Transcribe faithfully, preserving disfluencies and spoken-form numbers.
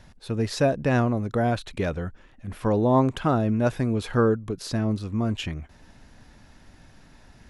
So they sat down on the grass together, and for a long time nothing was heard but sounds of munching.